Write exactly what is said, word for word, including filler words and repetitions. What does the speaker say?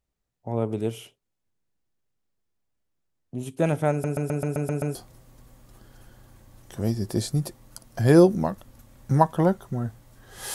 Olabilir. Yüzüklerin Efendisi. Ik weet het, het is niet heel mak makkelijk, maar...